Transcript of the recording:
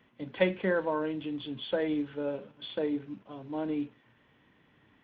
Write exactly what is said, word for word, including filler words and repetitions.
and take care of our engines and save uh, save uh, money